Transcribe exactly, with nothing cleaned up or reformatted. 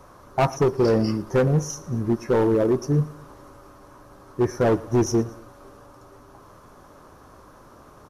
After playing tennis in virtual reality, he felt dizzy.